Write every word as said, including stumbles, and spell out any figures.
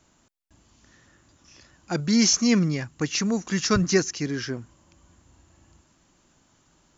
объясни мне почему включен детский режим